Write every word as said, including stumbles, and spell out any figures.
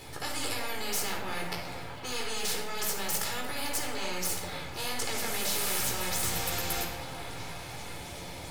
of the Aero News Network, the aviation world's most comprehensive news and information resource.